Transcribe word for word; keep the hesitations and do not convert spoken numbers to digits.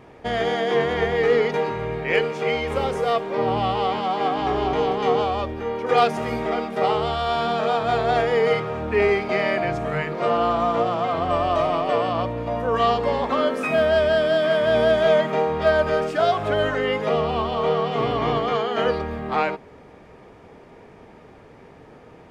In Jesus above, trusting, confiding in his great love. From all harm's sake and a sheltering arm, I'm